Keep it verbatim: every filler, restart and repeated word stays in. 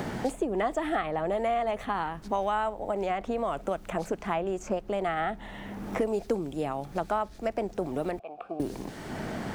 สิวน่าจะหายแล้วแน่ๆเลยค่ะเพราะว่าวันนี้ที่หมอตรวจครั้งสุดท้ายรีเช็คเลยนะคือมีตุ่มเดียวแล้วก็ไม่เป็นตุ่มด้วยมันเป็นผื่น